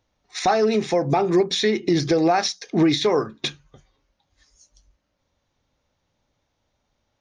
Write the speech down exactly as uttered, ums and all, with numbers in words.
Filing for bankruptcy is the last resort.